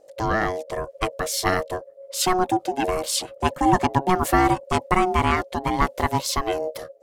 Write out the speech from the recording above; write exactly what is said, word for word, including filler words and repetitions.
Tu altro, è passato. Siamo tutti diversi e quello che dobbiamo fare è prendere atto dell'attraversamento.